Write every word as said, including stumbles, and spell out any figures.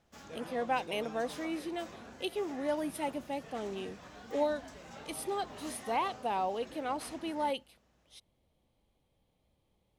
and care about anniversaries, you know, it can really take effect on you. Or it's not just that, though. It can also be like